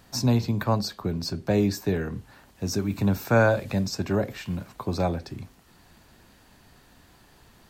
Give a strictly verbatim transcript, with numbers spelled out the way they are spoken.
A fascinating consequence of Bayes' theorem is that we can infer against the direction of causality.